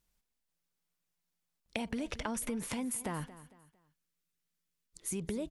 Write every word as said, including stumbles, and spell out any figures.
Er blickt aus dem Fenster. Sie blickt